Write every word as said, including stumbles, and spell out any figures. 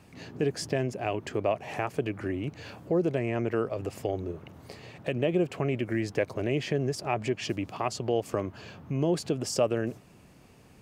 that extends out to about half a degree or the diameter of the full moon. At negative twenty degrees declination, this object should be possible from most of the southern